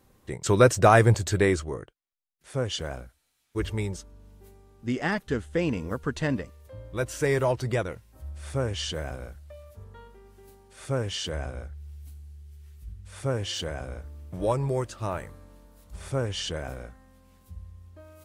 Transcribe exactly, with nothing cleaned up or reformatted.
So let's dive into today's word, fashal, which means the act of feigning or pretending. Let's say it all together. Fashal, fashal, fashal. One more time. Fashal.